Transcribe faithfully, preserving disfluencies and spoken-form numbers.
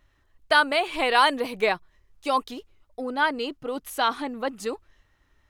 ਤਾਂ ਮੈਂ ਹੈਰਾਨ ਰਹਿ ਗਿਆ ਕਿਉਂਕਿ ਉਨ੍ਹਾਂ ਨੇ ਪ੍ਰੋਤਸਾਹਨ ਵਜੋਂ